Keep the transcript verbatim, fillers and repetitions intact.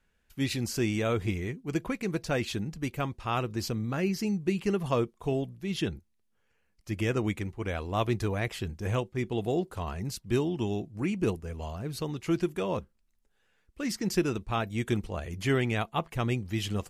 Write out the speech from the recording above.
Vision C E O here with a quick invitation to become part of this amazing beacon of hope called Vision. Together we can put our love into action to help people of all kinds build or rebuild their lives on the truth of God. Please consider the part you can play during our upcoming Visionathon.